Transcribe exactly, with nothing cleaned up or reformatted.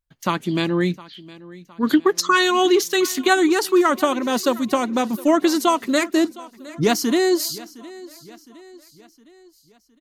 documentary. We're, we're tying all these things together. Yes, we are talking about stuff we talked about before because it's all connected. Yes, it is. Yes, it is. Yes, it is. Yes, it is. Yes, it is.